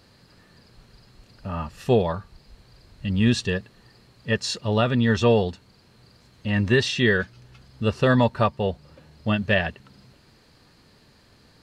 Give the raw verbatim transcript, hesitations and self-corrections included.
uh, four and used it. It's eleven years old, and this year the thermocouple went bad.